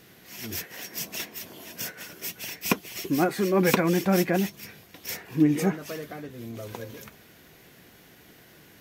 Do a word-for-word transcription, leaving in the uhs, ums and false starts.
मासु नभेटाउने तरिकाले मिल्छ।